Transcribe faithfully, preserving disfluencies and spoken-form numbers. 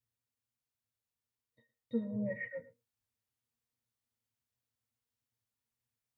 对，我也是。